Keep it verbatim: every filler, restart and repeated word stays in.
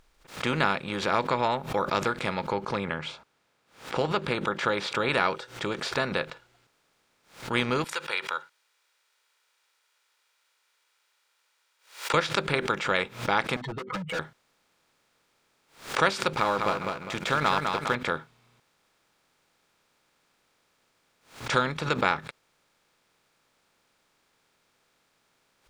Do not use alcohol or other chemical cleaners. Pull the paper tray straight out to extend it. Remove the paper. Push the paper tray back into the printer. Press the power button to turn off the printer. Turn to the back.